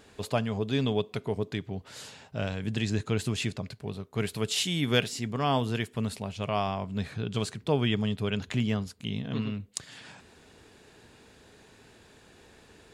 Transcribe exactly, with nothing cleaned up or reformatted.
останню годину от такого типу від різних користувачів, там, типу, користувачі, версії браузерів, понесла жара, в них JavaScript є моніторинг, клієнтський. Mm-hmm.